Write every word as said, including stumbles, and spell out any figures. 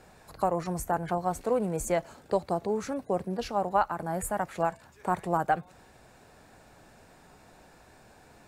Құтқару жұмыстарын жалғастыру немесе тоқтату үшін қорытынды шығаруға арнайы сарапшылар тартылады.